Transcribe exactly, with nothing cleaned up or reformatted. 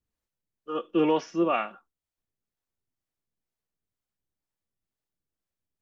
俄俄罗斯吧？